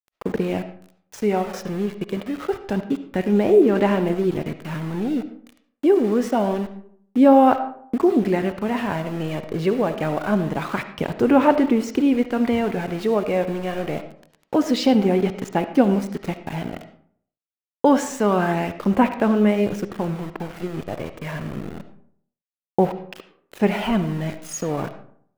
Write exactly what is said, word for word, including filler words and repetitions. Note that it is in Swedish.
på brev. Så jag var så nyfiken, hur sjutton hittar du mig och det här med vilare till harmoni? Jo, sa hon, jag googlade på det här med yoga och andra chakrat. Och då hade du skrivit om det och du hade yogaövningar och det. Och så kände jag jättestarkt, jag måste träffa henne. Och så kontaktade hon mig och så kom hon på vidare till harmoni. Och för henne så